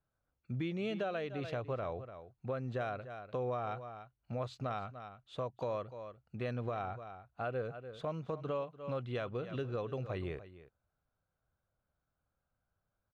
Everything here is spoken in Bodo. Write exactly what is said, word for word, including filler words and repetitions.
बिनि दालाय दैसाफोराव बंजार, तवा, मचना, शकर, देनवा आरो सोनभद्र नदियाबो लोगोआव दंफायो।